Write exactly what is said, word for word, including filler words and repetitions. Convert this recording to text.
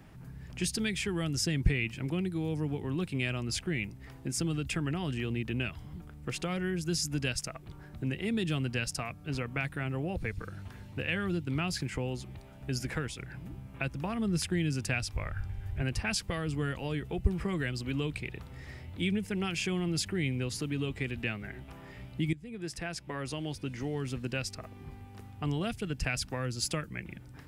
Just to make sure we're on the same page, I'm going to go over what we're looking at on the screen and some of the terminology you'll need to know. For starters, this is the desktop, and the image on the desktop is our background or wallpaper. The arrow that the mouse controls is the cursor. At the bottom of the screen is a taskbar, and the taskbar is where all your open programs will be located. Even if they're not shown on the screen, they'll still be located down there. You can think of this taskbar as almost the drawers of the desktop. On the left of the taskbar is the Start menu.